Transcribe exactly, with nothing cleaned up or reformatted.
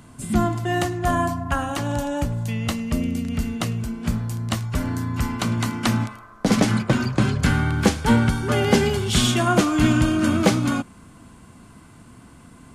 Something that I feel. Let me show you.